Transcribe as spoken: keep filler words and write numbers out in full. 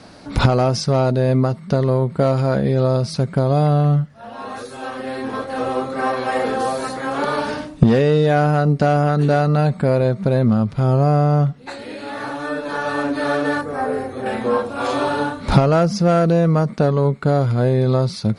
Phalasvade mattalokaha ila sakala Yeya hanta handana kare prema phala Phalasvade mattalokaha ila sakala